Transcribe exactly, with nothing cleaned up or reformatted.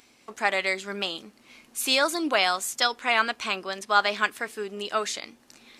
predators remain. Seals and whales still prey on the penguins while they hunt for food in the ocean.